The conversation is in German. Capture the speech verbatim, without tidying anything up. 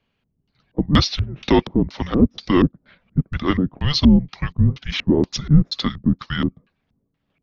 Am östlichen Stadtrand von Herzberg wird mit einer größeren Brücke die Schwarze Elster überquert.